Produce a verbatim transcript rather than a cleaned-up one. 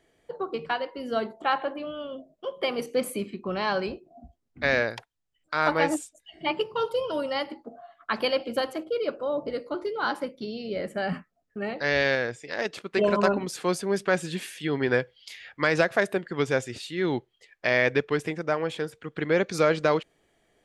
É porque cada episódio trata de um, um tema específico, né, ali. É. Ah, Só que você mas quer que continue, né? Tipo, aquele episódio você queria, pô, eu queria que continuasse aqui, essa, né? é, assim, é, tipo, tem que tratar como se fosse uma espécie de filme, né? Mas já que faz tempo que você assistiu, é, depois tenta dar uma chance pro primeiro episódio da última.